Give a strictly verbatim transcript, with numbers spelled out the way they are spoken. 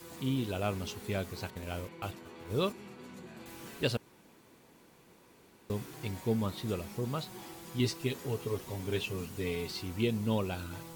y la alarma social que se ha generado a su alrededor. Ya sabemos en cómo han sido las formas, y es que otros congresos de, si bien no la